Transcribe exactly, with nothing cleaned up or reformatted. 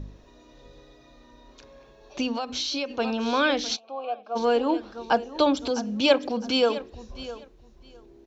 Ты вообще понимаешь, что я говорю о том, что Сбер купил?